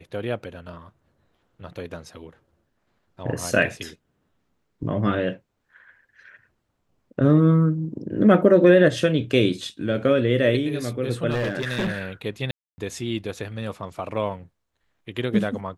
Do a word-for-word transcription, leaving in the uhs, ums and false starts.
historia, pero no, no estoy tan seguro. Vamos a ver qué Exacto. sigue. Vamos a ver. Ah, no me acuerdo cuál era Johnny Cage. Lo acabo de leer ahí, no me Es, acuerdo es cuál uno que era. tiene, que tiene tecitos, es medio fanfarrón. Que creo que era como